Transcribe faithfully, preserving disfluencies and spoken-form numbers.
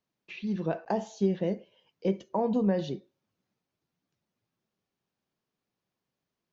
Le cuivre aciéré est endommagé.